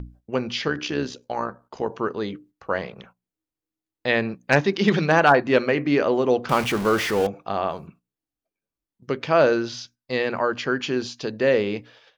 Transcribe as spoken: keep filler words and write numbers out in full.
when churches aren't corporately praying. And I think even that idea may be a little controversial um, because in our churches today,